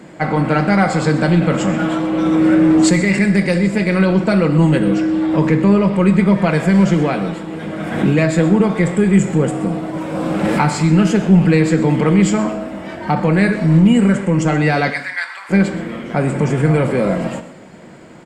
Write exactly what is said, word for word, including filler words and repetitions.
A contratar a sesenta mil personas. Sé que hay gente que dice que no le gustan los números o que todos los políticos parecemos iguales. Le aseguro que estoy dispuesto a, si no se cumple ese compromiso, a poner mi responsabilidad, la que tenga entonces, a disposición de los ciudadanos.